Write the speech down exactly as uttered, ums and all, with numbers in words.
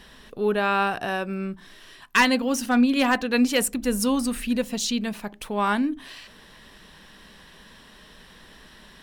oder ähm, eine große Familie hat oder nicht. Es gibt ja so, so viele verschiedene Faktoren.